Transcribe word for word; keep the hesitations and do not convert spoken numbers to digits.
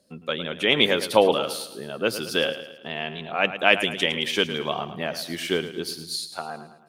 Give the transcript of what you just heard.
But, you know, Jamie has told us, you know, this is it. And, you know, I, I think Jamie should move on. Yes, you should. This is time